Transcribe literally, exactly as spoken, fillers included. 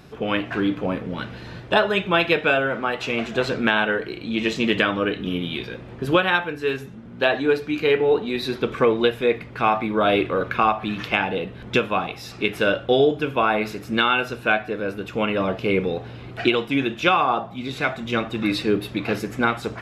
point three point one. That link might get better, it might change, it doesn't matter. You just need to download it and you need to use it. Because what happens is that U S B cable uses the Prolific copyright or copycatted device. It's an old device, it's not as effective as the twenty dollar cable. It'll do the job, you just have to jump through these hoops because it's not supposed